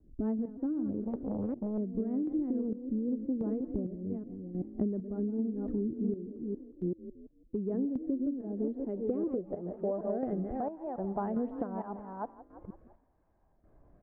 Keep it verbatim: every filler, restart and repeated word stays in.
By her side lay a branch full of beautiful ripe berries and a bundle of sweet roots. The youngest of the brothers had gathered them for her and placed them by her side.